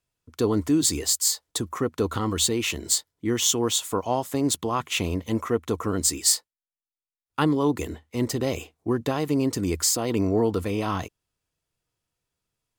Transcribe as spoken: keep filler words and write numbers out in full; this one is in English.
Crypto enthusiasts, to Crypto Conversations, your source for all things blockchain and cryptocurrencies. I'm Logan, and today, we're diving into the exciting world of A I.